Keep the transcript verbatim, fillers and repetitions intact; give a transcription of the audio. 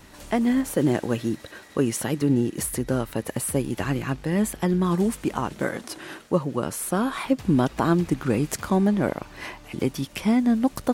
أنا سناء وهيب، ويسعدني استضافة السيد علي عباس المعروف بألبرت، وهو صاحب مطعم The Great Common Era الذي كان نقطة